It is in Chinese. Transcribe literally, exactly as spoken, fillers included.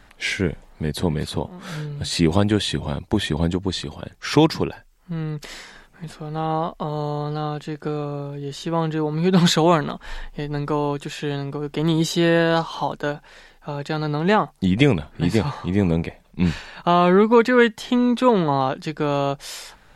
是，没错没错、嗯、喜欢就喜欢，不喜欢就不喜欢，说出来。嗯，没错。那呃，那这个也希望这个我们悦动首尔呢，也能够就是能够给你一些好的呃这样的能量。一定的，一定一定能给。嗯啊、呃，如果这位听众啊，这个